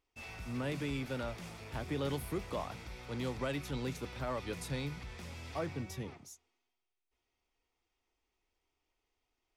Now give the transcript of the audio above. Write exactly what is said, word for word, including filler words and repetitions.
Maybe even a happy little fruit guy when you're ready to unleash the power of your team. Open Teams.